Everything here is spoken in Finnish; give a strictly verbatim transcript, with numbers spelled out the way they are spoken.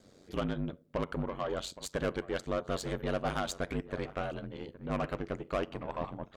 Tällainen palkkamurhaaja stereotypiasta laitetaan siihen vielä vähän sitä glitteriä päälle, niin ne on aika pitkälti kaikki nuo hahmot.